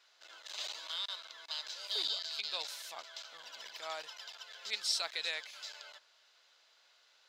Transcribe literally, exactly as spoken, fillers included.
You can go fuck. Oh my god. You can suck a dick.